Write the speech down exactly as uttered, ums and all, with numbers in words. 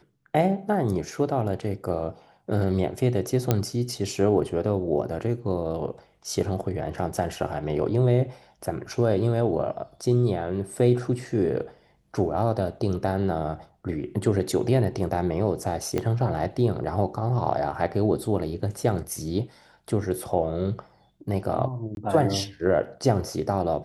哎，那你说到了这个，嗯，免费的接送机，其实我觉得我的这个携程会员上暂时还没有，因为怎么说呀？因为我今年飞出去主要的订单呢，旅就是酒店的订单没有在携程上来订，然后刚好呀还给我做了一个降级，就是从那个哦，明白钻了。石降级到了